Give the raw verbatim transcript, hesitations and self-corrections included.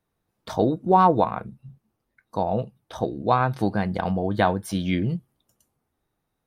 土瓜灣講銅灣附近有無幼稚園